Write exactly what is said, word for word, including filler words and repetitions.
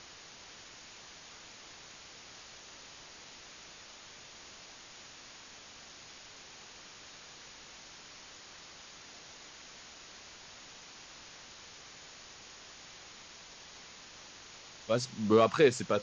Ouais, c- bah, après, c'est pas